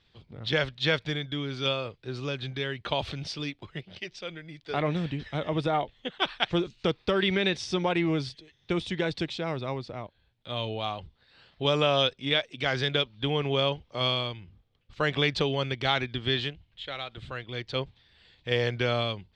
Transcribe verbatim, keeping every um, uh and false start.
No. Jeff Jeff didn't do his uh his legendary coffin sleep where he gets underneath the. I don't know, dude. I, I was out for the, the thirty minutes. Somebody was those two guys took showers. I was out. Oh wow. Well, uh, yeah, you guys end up doing well. Um, Frank Leto won the guided division. Shout out to Frank Leto, and um,